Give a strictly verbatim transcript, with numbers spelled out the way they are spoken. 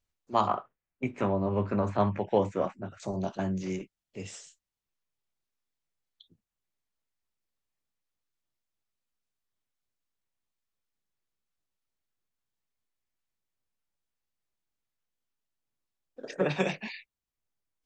まあ、いつもの僕の散歩コースは、なんかそんな感じです。